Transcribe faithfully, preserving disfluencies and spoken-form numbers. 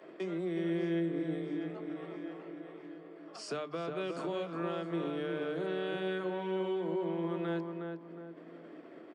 سبب خرمی اونت